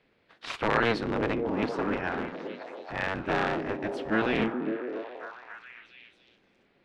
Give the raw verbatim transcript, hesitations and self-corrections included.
stories and limiting beliefs that we have. And uh, it's really